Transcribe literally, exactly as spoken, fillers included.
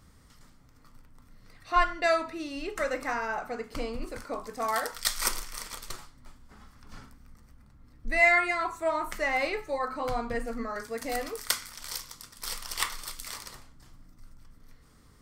Hundo P for the cat for the Kings of Kopitar. Variant Francais for Columbus of Merzlikins.